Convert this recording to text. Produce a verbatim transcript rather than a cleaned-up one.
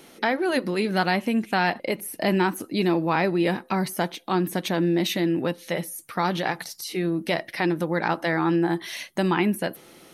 I really believe that. I think that it's, and that's, you know, why we are such on such a mission with this project to get kind of the word out there on the, the mindset